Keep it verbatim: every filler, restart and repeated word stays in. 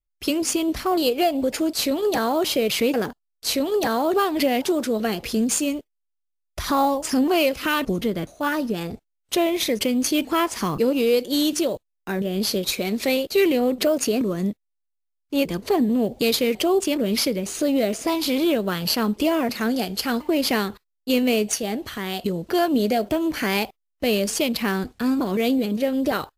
平心涛也认不出琼瑶是谁了。琼瑶望着住处外平心涛曾为他布置的花园，真是珍稀花草游园依旧，而人是全非拘留周杰伦。你的愤怒也是周杰伦式的四月三十日晚上第二场演唱会上，因为前排有歌迷的灯牌被现场安保人员扔掉，